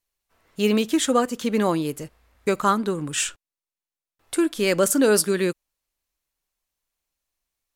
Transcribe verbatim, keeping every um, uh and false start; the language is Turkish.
yirmi iki Şubat iki bin on yedi Gökhan Durmuş. Türkiye basın özgürlüğü